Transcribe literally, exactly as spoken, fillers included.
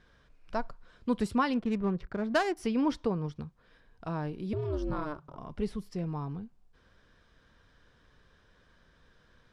Так? Ну, то есть маленький ребёночек рождается, ему что нужно? А, ему нужно присутствие мамы.